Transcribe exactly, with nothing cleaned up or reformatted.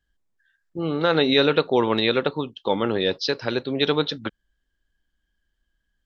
হুম, না না, ইয়েলোটা করবো না, ইয়েলোটা খুব কমন হয়ে যাচ্ছে। তাহলে তুমি যেটা বলছো